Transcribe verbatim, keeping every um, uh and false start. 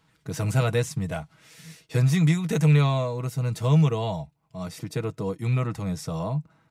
그 성사가 됐습니다. 현직 미국 대통령으로서는 처음으로 어, 실제로 또 육로를 통해서